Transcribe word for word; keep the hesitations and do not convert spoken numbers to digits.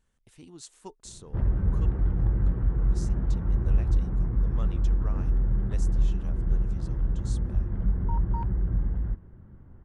If he was footsore and couldn't walk, I sent him in the letter he got the money to ride, lest he should have none of his own to spare.